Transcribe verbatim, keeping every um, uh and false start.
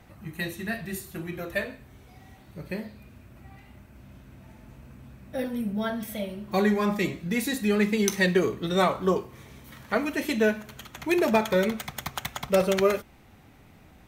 You can see that this is the Windows ten. Okay. Only one thing. Only one thing. This is the only thing you can do. Now look, I'm going to hit the window button. Doesn't work.